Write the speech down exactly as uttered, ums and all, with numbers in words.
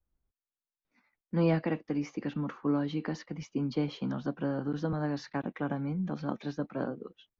No hi ha característiques morfològiques que distingeixin els depredadors de Madagascar clarament dels altres depredadors.